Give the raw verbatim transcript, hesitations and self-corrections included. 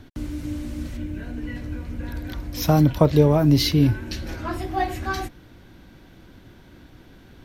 Sa na phawt lio ah ni si.